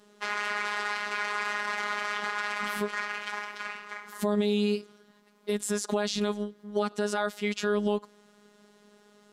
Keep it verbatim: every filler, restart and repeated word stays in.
For me, it's this question of what does our future look